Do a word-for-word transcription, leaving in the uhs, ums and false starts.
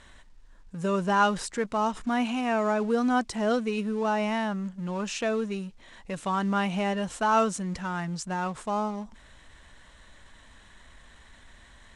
Though thou strip off my hair, I will not tell thee who I am, nor show thee, if on my head a thousand times thou fall.